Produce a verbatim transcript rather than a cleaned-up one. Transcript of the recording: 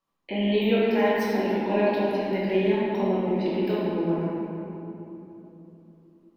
El New York Times calificó la actuación de Graham como "el principito del humor".